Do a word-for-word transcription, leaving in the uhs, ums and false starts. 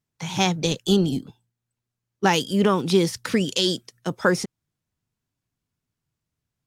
to have that in you. Like, you don't just create a person